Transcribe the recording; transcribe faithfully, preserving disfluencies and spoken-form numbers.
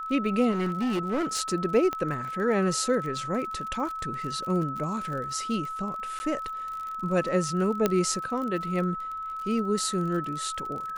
He began indeed once to debate the matter, and assert his right to talk to his own daughter as he thought fit, but as nobody seconded him, he was soon reduced to order.